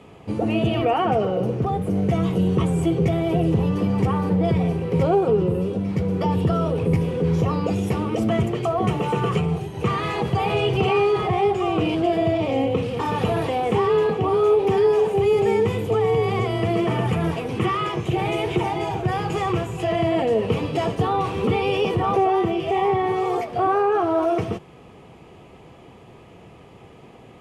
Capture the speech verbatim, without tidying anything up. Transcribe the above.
Mirror. What's that? I sit there, hanging round it. Ooh. Let's go. Show me some respect. Oh, I thank you every day. That I woke up feeling this way. And I can't help loving myself. And I don't need nobody else. Oh.